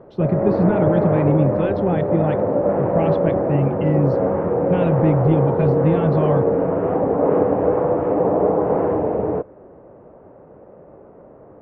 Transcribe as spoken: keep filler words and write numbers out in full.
So, like, if this is not a rental by any means, so that's why I feel like the prospect thing is not a big deal, because the odds are